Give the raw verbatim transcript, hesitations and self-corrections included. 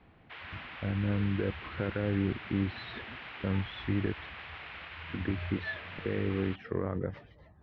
Anandabhairavi is considered to be his favorite raga.